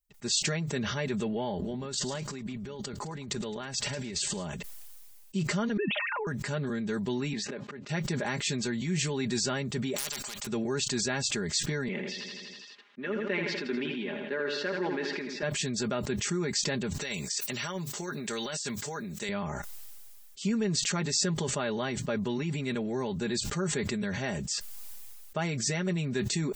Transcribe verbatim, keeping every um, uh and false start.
The strength and height of the wall will most likely be built according to the last heaviest flood. Economist Howard Kunrunder believes that protective actions are usually designed to be adequate to the worst disaster experienced. No thanks to the media, there are several misconceptions about the true extent of things and how important or less important they are. Humans try to simplify life by believing in a world that is perfect in their heads. By examining the two